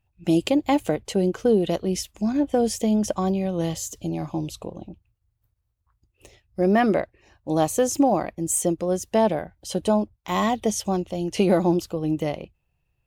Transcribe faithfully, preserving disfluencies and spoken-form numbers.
make an effort to include at least one of those things on your list in your homeschooling. Remember, less is more and simple is better, so don't add this one thing to your homeschooling day.